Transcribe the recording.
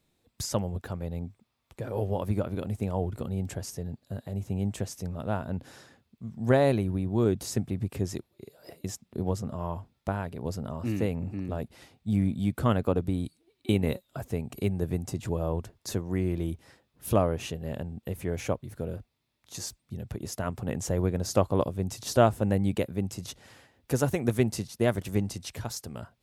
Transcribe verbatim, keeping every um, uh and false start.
someone would come in and go, oh, what have you got? Have you got anything old? Got any interesting, uh, anything interesting like that? And rarely we would, simply because it it, it wasn't our bag, it wasn't our mm, thing. Mm. Like you, you kind of got to be in it, I think, in the vintage world to really flourish in it. And if you're a shop, you've got to just, you know, put your stamp on it and say, we're going to stock a lot of vintage stuff, and then you get vintage. Because I think the vintage, the average vintage customer